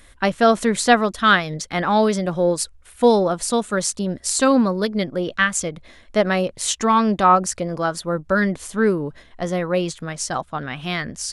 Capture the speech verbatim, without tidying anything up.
I fell through several times and always into holes full of sulfurous steam so malignantly acid that my strong dogskin gloves were burned through as I raised myself on my hands.